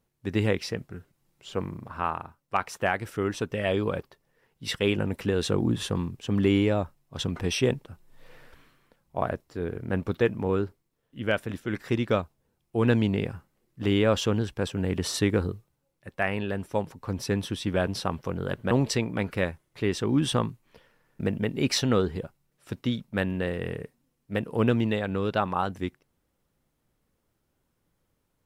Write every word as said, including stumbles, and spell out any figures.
ved det her eksempel, som har vakt stærke følelser, det er jo, at israelerne klæder sig ud som, som læger og som patienter. Og at øh, man på den måde, i hvert fald ifølge kritikere, underminerer læger og sundhedspersonalets sikkerhed. At der er en eller anden form for konsensus i verdenssamfundet. At man nogle ting, man kan klæde sig ud som, men, men ikke sådan noget her. Fordi man, øh, man underminerer noget, der er meget vigtigt.